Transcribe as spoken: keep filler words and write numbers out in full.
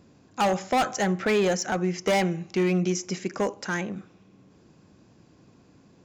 Our thoughts and prayers are with them during this difficult time.